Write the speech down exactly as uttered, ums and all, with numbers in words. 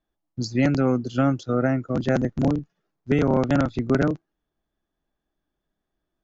Zwiędł drżącą ręką dziadek mój, wyjął ołowianą figurę